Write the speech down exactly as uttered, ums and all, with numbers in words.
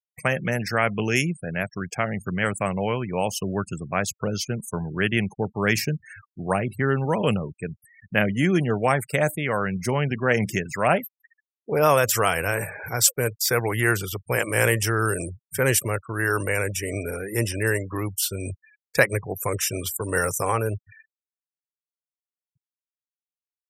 plant manager, I believe, and after retiring from Marathon Oil, you also worked as a vice president for Meridian Corporation right here in Roanoke. And now you and your wife, Kathy, are enjoying the grandkids, right? Well, that's right. I, I spent several years as a plant manager and finished my career managing uh, engineering groups and technical functions for Marathon. And